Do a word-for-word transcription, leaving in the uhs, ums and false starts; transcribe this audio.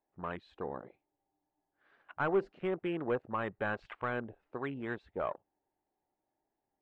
my story. I was camping with my best friend three years ago.